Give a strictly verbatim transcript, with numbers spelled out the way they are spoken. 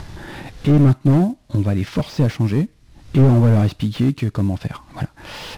Et maintenant, on va les forcer à changer et on va leur expliquer que comment faire. Voilà.